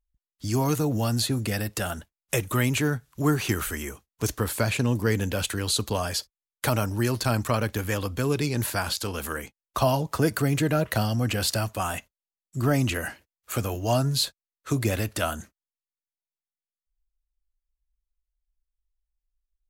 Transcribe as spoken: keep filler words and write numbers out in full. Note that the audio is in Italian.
You're the ones who get it done. At Grainger, we're here for you with professional-grade industrial supplies. Count on real-time product availability and fast delivery. Call, click Grainger dot com or just stop by. Grainger, for the ones who get it done.